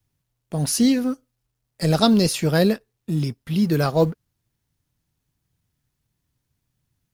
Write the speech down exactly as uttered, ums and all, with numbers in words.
Pensive, elle ramenait sur elle les plis de la robe